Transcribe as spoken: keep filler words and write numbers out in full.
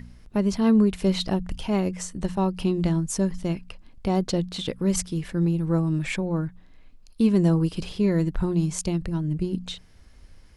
By the time we'd fished up the kegs, the fog came down so thick, Dad judged it risky for me to row him ashore, even though we could hear the ponies stamping on the beach.